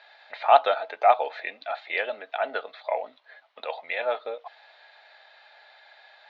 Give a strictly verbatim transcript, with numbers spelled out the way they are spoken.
Mein Vater hatte daraufhin Affären mit anderen Frauen und auch mehrere